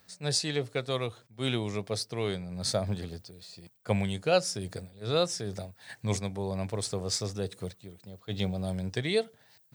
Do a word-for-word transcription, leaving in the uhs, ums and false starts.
сносили, в которых были уже построены, на самом деле, то есть и коммуникации, и канализации. Там нужно было нам просто воссоздать в квартирах необходимый нам интерьер.